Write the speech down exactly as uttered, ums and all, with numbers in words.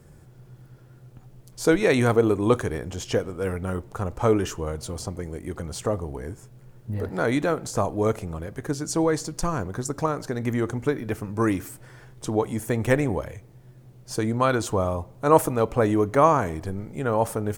So yeah, you have a little look at it and just check that there are no kind of Polish words or something that you're going to struggle with. Yeah. But no, you don't start working on it because it's a waste of time, because the client's going to give you a completely different brief to what you think anyway. So you might as well, and often they'll play you a guide, and you know, often if